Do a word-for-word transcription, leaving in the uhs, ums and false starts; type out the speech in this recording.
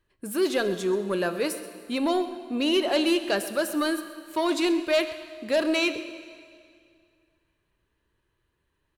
زٕ جنگجو مُلوِث یِمو میٖر علی قصبس منٛز فوجین پٮ۪ٹھ گرنیڈ